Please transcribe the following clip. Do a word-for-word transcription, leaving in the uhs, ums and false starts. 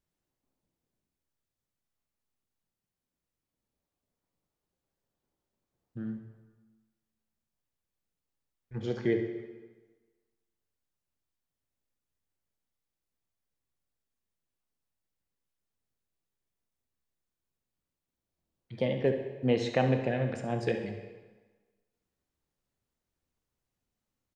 مم. ماتشات كبيرة. يعني انت ماشي، كمل كلامك بس انا عندي سؤال تاني.